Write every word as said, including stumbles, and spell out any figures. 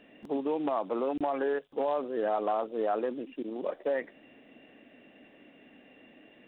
ဘုံတို့မှာဘလုံးမလေးသွားစရာလားစရာလည်းမရှိဘူးအခက်